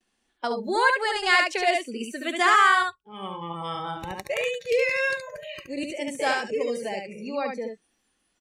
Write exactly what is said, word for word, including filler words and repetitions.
Award-winning actress Lisa Vidal. Aww, thank you. We need to insert applause there because you are just